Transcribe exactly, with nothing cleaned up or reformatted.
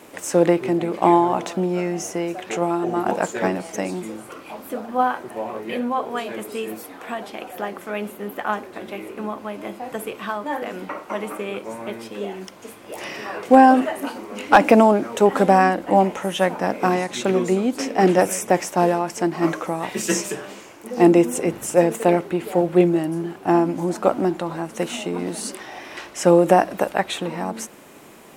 So they can do art, music, drama, that kind of thing. So what, in what way does these projects, like for instance the art projects, in what way does, does it help them? What does it achieve? Well, I can only talk about one project that I actually lead, and that's textile arts and handcrafts. And it's it's a therapy for women um, who's got mental health issues. So that, that actually helps.